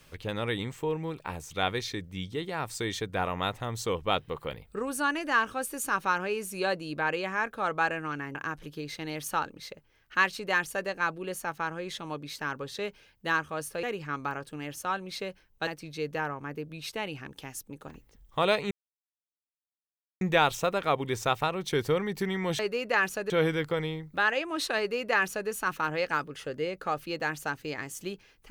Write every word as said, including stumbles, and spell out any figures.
و کنار این فرمول از روش دیگه افزایش درآمد هم صحبت بکنیم. روزانه درخواست سفرهای زیادی برای هر کاربر راننده اپلیکیشن ارسال میشه. هرچی درصد قبول سفرهای شما بیشتر باشه، درخواست‌هایی هم براتون ارسال میشه و نتیجه درآمد بیشتری هم کسب میکنید. حالا این درصد قبول سفر رو چطور میتونیم مشاهده درصد مشاهده کنیم؟ برای مشاهده درصد سفرهای قبول شده، کافیه در صفحه اصلی